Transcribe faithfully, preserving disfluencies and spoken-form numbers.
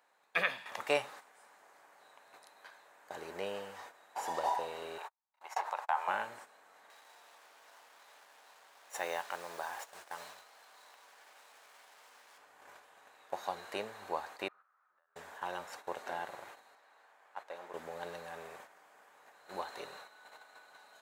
Oke, kali ini sebagai edisi pertama saya akan membahas tentang pohon tin, buah tin, dan hal yang seputar atau yang berhubungan dengan buah tin.